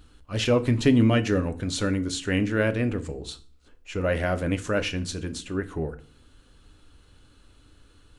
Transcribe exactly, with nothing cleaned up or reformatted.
I shall continue my journal concerning the stranger at intervals, should I have any fresh incidents to record.